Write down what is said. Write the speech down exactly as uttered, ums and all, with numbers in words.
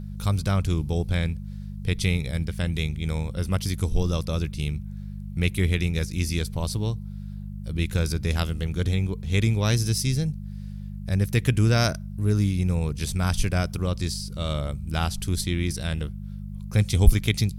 comes down to bullpen, pitching, and defending. You know, as much as you could hold out the other team, make your hitting as easy as possible, because they haven't been good hitting hitting wise this season. And if they could do that, really, you know, just master that throughout this uh, last two series and clinching, hopefully clinching,